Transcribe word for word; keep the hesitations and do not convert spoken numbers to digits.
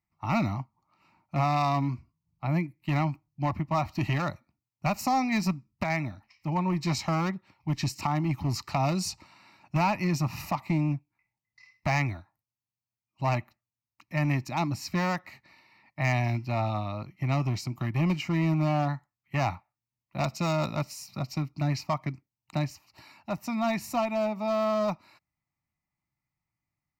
I don't know. Um, I think, you know, more people have to hear it. That song is a banger. The one we just heard, which is Time Equals Cuz, that is a fucking banger. Like, and it's atmospheric, and, uh, you know, there's some great imagery in there. Yeah. That's a, that's, that's a nice fucking, nice, that's a nice side of, uh,